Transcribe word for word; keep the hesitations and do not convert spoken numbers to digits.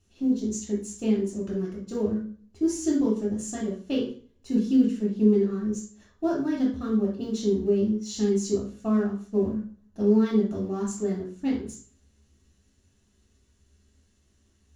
Hinge's turret stands open like a door, too simple for the sight of faith, too huge for human eyes. What light upon what ancient ways shines to a far-off floor, the line of the lost land of France?